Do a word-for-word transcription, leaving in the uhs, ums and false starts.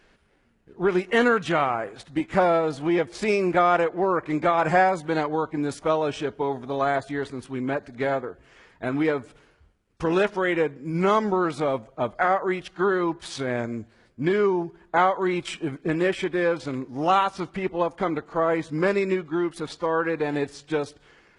really energized because we have seen God at work, and God has been at work in this fellowship over the last year since we met together. And we have proliferated numbers of, of outreach groups and new outreach initiatives, and lots of people have come to Christ. Many new groups have started, and it's just